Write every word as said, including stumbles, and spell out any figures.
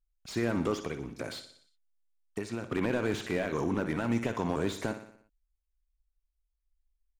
Sean dos preguntas. ¿Es la primera vez que hago una dinámica como esta?